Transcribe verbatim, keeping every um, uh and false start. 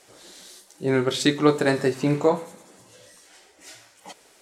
Y en el versículo treinta y cinco